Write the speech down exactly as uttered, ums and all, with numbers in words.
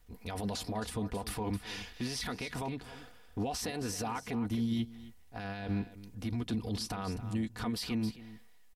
ja, van dat smartphone-platform. Dus eens gaan kijken van, wat zijn de zaken die, um, die moeten ontstaan? Nu, ik ga misschien